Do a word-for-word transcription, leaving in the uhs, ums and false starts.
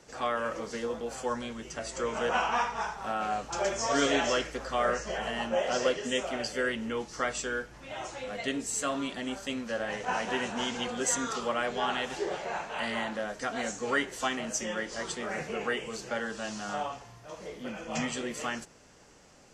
car available for me. We test drove it. Uh, really liked the car, and I like Nick. He was very no pressure. Uh, didn't sell me anything that I, I didn't need. He listened to what I wanted, and uh, got me a great financing rate. Actually, the, the rate was better than uh, you usually find.